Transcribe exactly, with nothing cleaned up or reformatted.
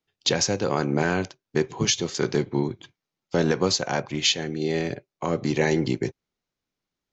جسد آن مرد به پشت افتاده بود و لباس ابریشمی آبی رنگی به